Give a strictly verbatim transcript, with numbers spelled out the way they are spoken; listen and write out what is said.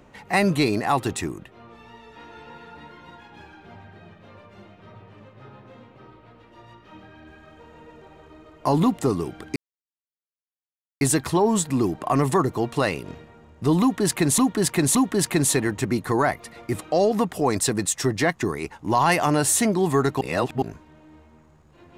and gain altitude. A loop-the-loop is a closed loop on a vertical plane. The loop is, con loop, is con loop is considered to be correct if all the points of its trajectory lie on a single vertical plane.